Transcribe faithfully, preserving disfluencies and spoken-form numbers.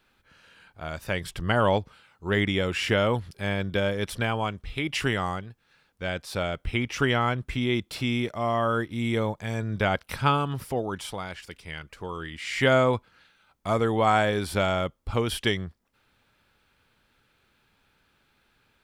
Uh, thanks to Merrill radio show. And uh, it's now on Patreon. That's uh, Patreon, P-A-T-R-E-O-N dot com forward slash The Cantore Show. Otherwise, uh, posting